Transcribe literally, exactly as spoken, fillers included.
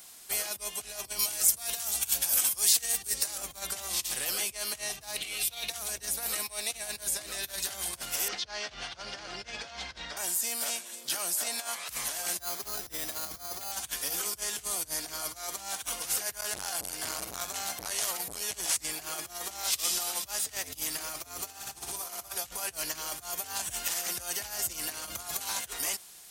Me I go pull up with my spada. Push it with a bag. Remy get me daddy soda. This one the money and no send the lodge. Hey try, I'm that nigga. Can't see me, John Cena. And I go in a baba. Hello, hello, and a baba. Osadol and a baba. I am police in a baba. No bazek in a baba. Polo polo na baba. And no jazz in a baba.